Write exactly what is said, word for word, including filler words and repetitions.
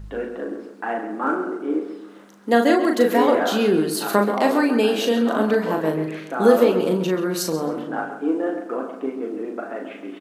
Now there were devout Jews from every nation under heaven living in Jerusalem.